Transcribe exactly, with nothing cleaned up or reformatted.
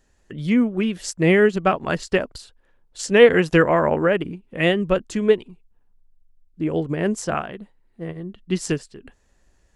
You weave snares about my steps. Snares there are already, and but too many. The old man sighed, and desisted.